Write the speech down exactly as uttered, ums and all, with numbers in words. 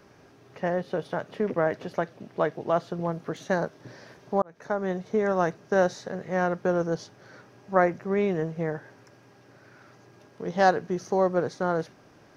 Okay, so it's not too bright, just like, like less than one percent. I want to come in here like this and add a bit of this bright green in here. We had it before, but it's not as